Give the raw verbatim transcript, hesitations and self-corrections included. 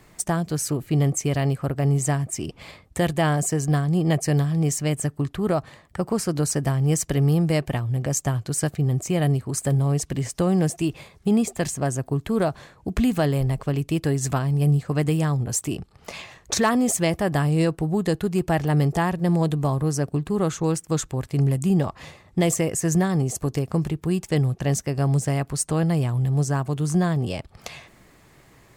statusu financiranih organizacij, ter da seznani Nacionalni svet za kulturo, kako so dosedanje spremembe pravnega statusa financiranih ustanov iz pristojnosti Ministrstva za kulturo vplivale na kvaliteto izvajanja njihove dejavnosti. Člani sveta dajejo pobudo tudi parlamentarnemu odboru za kulturo, šolstvo, šport in mladino, naj se seznani s potekom pripojitve Notranjskega muzeja Postojna javnemu zavodu Znanje.